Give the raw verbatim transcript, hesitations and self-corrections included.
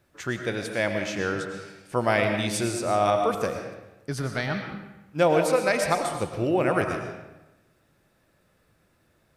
treat that his family shares for my niece's uh, birthday. Is it a van? No, it's a nice house with a pool and everything.